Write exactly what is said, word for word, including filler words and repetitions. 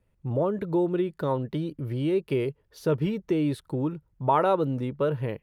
Montgomery county, वीए के सभी तेईस स्कूल बाड़ाबंदी पर हैं।